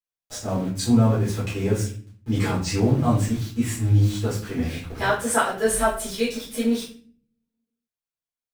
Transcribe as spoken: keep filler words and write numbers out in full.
Die Zunahme des Verkehrs, Migration an sich ist nicht das primäre Problem. Ja, das, das hat sich wirklich ziemlich